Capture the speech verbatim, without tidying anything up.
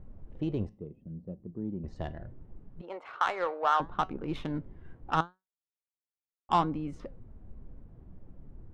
feeding stations at the breeding center. The entire wild population uh, on these